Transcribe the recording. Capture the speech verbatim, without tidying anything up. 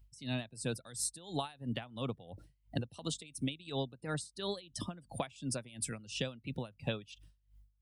sixty-nine episodes are still live and downloadable, and the published dates may be old, but there are still a ton of questions I've answered on the show and people I've coached.